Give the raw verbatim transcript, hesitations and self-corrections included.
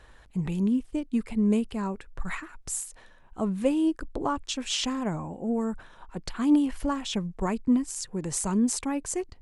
and beneath it you can make out, perhaps, a vague blotch of shadow or a tiny flash of brightness where the sun strikes it?